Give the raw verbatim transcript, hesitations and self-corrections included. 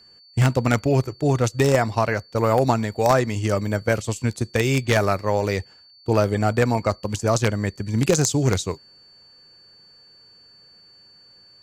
ihan tommoinen puhdas D M-harjoittelu ja oman niin kuin aimin hiominen versus nyt sitten I G L-rooli tulevina demon katsomista ja asioiden miettimistä. Mikä se suhde sun?